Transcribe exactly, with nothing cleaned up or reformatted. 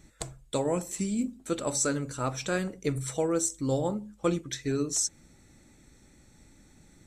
Dorothy wird auf seinem Grabstein im Forest Lawn, Hollywood Hills